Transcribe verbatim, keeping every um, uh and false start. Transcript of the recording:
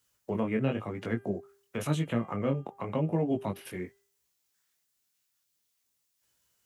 워낙 옛날에 가기도 했고 사실 그냥 안 간, 안 간 거라고 봐도 돼.